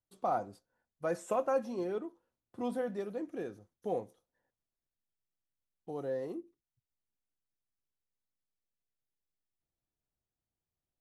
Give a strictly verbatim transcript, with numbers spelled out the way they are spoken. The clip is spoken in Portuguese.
pares. Vai só dar dinheiro para os herdeiros da empresa. Ponto. Porém,